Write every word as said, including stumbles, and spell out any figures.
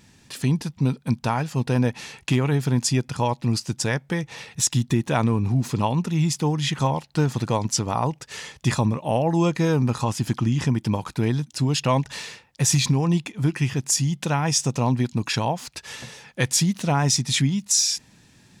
findet man einen Teil von diesen georeferenzierten Karten aus der Z E P. Es gibt dort auch noch einen Haufen andere historische Karten von der ganzen Welt. Die kann man anschauen, man kann sie vergleichen mit dem aktuellen Zustand. Es ist noch nicht wirklich eine Zeitreise, daran wird noch geschafft. Eine Zeitreise in der Schweiz,